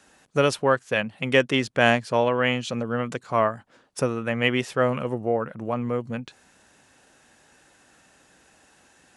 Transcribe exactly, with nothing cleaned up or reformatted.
Let us work then, and get these bags all arranged on the rim of the car, so that they may be thrown overboard at one movement.